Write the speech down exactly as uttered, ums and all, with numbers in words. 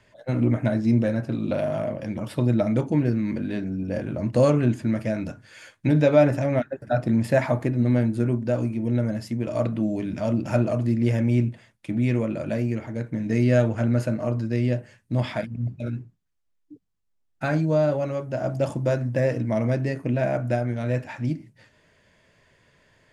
احنا نقول لهم احنا عايزين بيانات ال- الارصاد اللي عندكم لل- لل- للامطار اللي في المكان ده. ونبدا بقى نتعامل مع الناس بتاعت المساحه وكده، ان هم ينزلوا يبداوا يجيبوا لنا مناسيب الارض، وهل الارض دي ليها ميل كبير ولا قليل وحاجات من دي، وهل مثلا الارض دي نوعها ايه مثلا. ايوه، وانا ببدا ابدا اخد بقى ده المعلومات دي كلها، ابدا اعمل عليها تحليل.